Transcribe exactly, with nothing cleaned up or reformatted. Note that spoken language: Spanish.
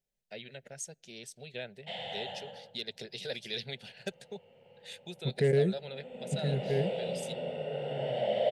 Hay una casa que es muy grande, de hecho, y el, alquil- el alquiler es muy barato. Justo lo Ok, que hablamos la vez ok, pasada. ok. Pero sí.